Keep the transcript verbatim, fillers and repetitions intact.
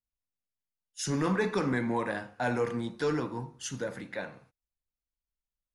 Su nombre conmemora al ornitólogo sudafricano.